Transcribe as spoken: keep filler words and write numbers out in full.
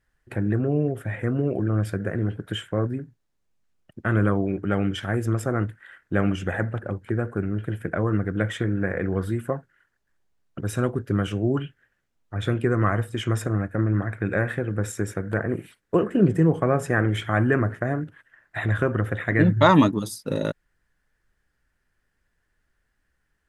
كلمه فهمه قول له انا صدقني ما كنتش فاضي. انا لو لو مش عايز مثلا، لو مش بحبك او كده كنت ممكن في الاول ما اجيبلكش ال- الوظيفه، بس انا كنت مشغول عشان كده ما عرفتش مثلا اكمل معاك للاخر. بس صدقني قول كلمتين وخلاص، يعني مش هعلمك، فاهم؟ احنا خبره في الحاجات أنا دي. فاهمك بس